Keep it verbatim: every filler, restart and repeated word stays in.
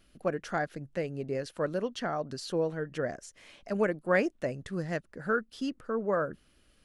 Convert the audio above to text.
what a trifling thing it is for a little child to soil her dress, and what a great thing to have her keep her word.